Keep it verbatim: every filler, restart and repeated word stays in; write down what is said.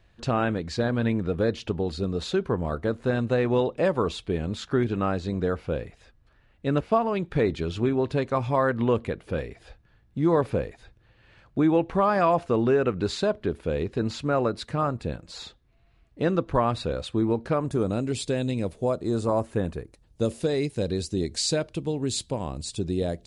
time examining the vegetables in the supermarket than they will ever spend scrutinizing their faith. In the following pages, we will take a hard look at faith, your faith. We will pry off the lid of deceptive faith and smell its contents. In the process, we will come to an understanding of what is authentic, the faith that is the acceptable response to the activity